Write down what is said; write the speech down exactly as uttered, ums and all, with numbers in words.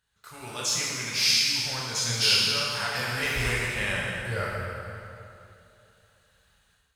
Cool. Let's see if we can shoehorn this into in any way we can. Yeah.